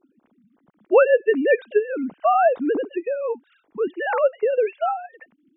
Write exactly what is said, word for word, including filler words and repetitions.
What had been next to him five minutes ago was now on the other side.